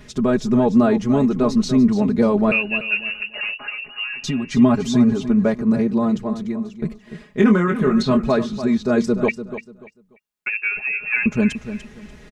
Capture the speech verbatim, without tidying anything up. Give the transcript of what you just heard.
Debates of the modern age, and one that doesn't seem to want to go away. See, which you might have seen has been back in the headlines once again this week. In America and some places these days they've got...